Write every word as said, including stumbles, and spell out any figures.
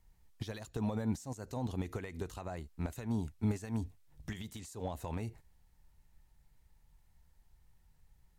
J'alerte moi-même sans attendre mes collègues de travail, ma famille, mes amis. Plus vite ils seront informés,